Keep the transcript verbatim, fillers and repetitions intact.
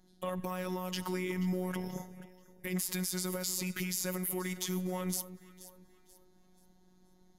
are biologically immortal. Instances of S C P seven forty-two dash one